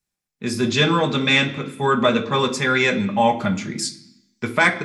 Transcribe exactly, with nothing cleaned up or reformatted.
is the general demand put forward by the proletariat in all countries. The fact that